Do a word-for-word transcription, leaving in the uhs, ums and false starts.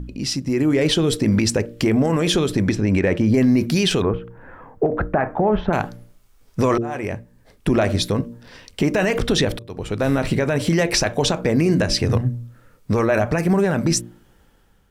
εισιτηρίου για είσοδο στην πίστα και μόνο είσοδο στην πίστα την Κυριακή, γενική είσοδος, οκτακόσια δολάρια τουλάχιστον, και ήταν έκπτωση αυτό το ποσό. Ήταν, αρχικά ήταν χίλια εξακόσια πενήντα σχεδόν mm. δολάρια, απλά και μόνο για να μπει